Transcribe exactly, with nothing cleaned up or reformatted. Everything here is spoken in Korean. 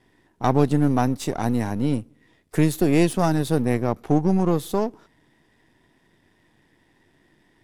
아버지는 많지 아니하니 그리스도 예수 안에서 내가 복음으로써